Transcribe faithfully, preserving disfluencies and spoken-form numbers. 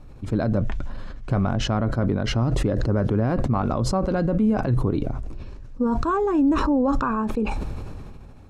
في الأدب، كما شارك بنشاط في التبادلات مع الأوساط الأدبية الكورية. وقال إنه وقع في